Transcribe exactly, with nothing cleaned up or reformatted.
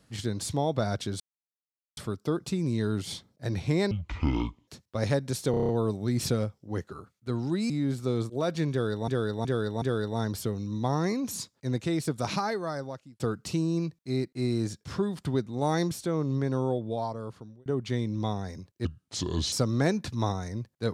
in small batches for thirteen years and handpicked by head distiller Lisa Wicker. The reuse those legendary, legendary, legendary, legendary limestone mines. In the case of the High Rye Lucky thirteen, it is proofed with limestone mineral water from Widow Jane Mine. It's a cement mine that